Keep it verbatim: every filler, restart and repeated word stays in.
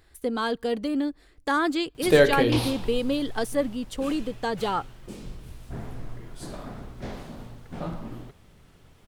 इस्तेमाल करदे न तां जे इस चाल्ली दे बेमेल असर गी छोड़ी दित्ता जा।